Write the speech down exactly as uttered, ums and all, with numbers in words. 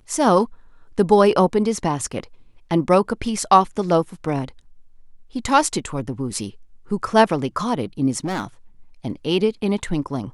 So the boy opened his basket and broke a piece off the loaf of bread. He tossed it toward the Woozy, who cleverly caught it in his mouth and ate it in a twinkling.